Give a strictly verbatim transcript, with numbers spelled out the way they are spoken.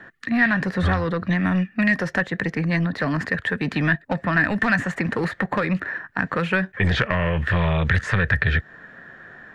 Ja na toto žalúdok nemám. Mne to stačí pri tých nehnuteľnostiach, čo vidíme. Úplne, úplne sa s týmto uspokojím. Akože. Ináč v predstave také, že